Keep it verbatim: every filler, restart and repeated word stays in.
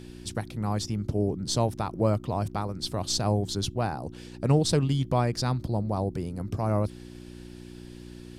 recognise the importance of that work-life balance for ourselves as well, and also lead by example on well-being and prioritise